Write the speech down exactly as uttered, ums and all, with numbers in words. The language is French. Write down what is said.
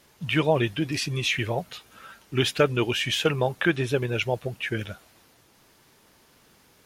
Durant les deux décennies suivantes, le stade ne reçut seulement que des aménagements ponctuels.